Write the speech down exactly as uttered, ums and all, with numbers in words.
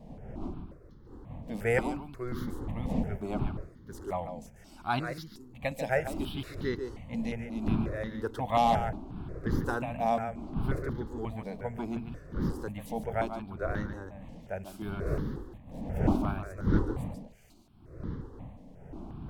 Bewährung, prüfen, prüfen, bewähren des Glaubens. Eigentlich die ganze Heilsgeschichte in, den, in, den, äh, in der Torah, bis dann am ähm, fünften Buch Mose, da kommen wir hin, das ist dann die Vorbereitung oder eine dann für, für das Weihnachten.